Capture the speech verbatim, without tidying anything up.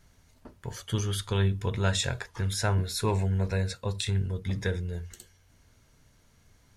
powtórzył z kolei Podlasiak, tym samym słowom nadając odcień modlitewny.